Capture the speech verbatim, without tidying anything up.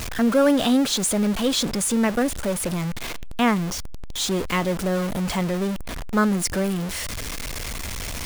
I'm growing anxious and impatient to see my birthplace again. And, she added low and tenderly, Mama's grave.